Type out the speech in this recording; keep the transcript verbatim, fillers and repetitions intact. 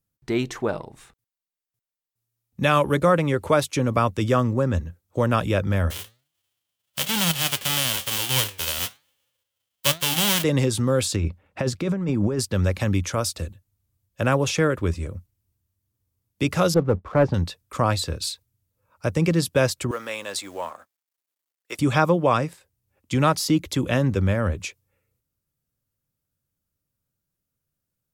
Day twelve. Now, regarding your question about the young women who are not yet married. I do not have a command from the Lord for them, but the Lord in His mercy has given me wisdom that can be trusted, and I will share it with you. Because of the present crisis, I think it is best to remain as you are. If you have a wife, do not seek to end the marriage.